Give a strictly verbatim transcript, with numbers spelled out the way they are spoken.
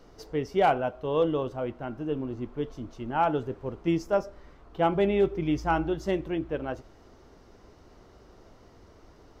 especial a todos los habitantes del municipio de Chinchiná, a los deportistas que han venido utilizando el Centro Internacional